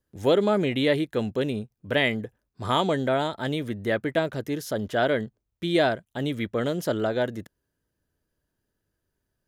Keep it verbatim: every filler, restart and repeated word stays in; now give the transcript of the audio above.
Verma media ही company, brand, म्हामंडळां आनी विद्यापिठां खातीर संचारण, पी.आर. आनी विपणन सल्लागार दिता.